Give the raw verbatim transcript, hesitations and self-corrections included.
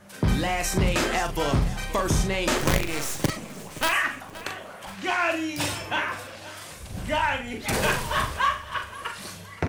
Last name ever, first name greatest. Ha! Got him! Got him!